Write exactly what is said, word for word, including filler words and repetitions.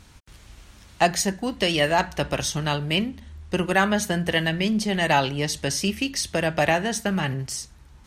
Executa i adapta personalment programes d'entrenament general i específics per a parades de mans.